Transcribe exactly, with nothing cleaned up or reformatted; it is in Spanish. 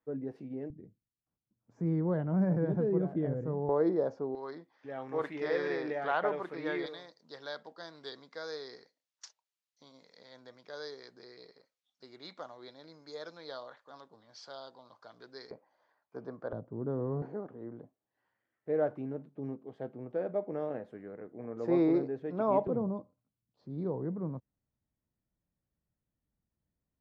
al día siguiente. Sí, bueno, no te dio fiebre. Eso voy, eso voy. Le da uno porque, fiebre, le da claro, porque frío. Ya viene, ya es la época endémica de endémica de, de, de gripa, ¿no? Viene el invierno y ahora es cuando comienza con los cambios de, de temperatura. Oh, es horrible. Pero a ti no, tú no, o sea, tú no te habías vacunado de eso, yo uno lo sí, vacunan de eso de no, chiquito. No, pero uno, sí, obvio, pero uno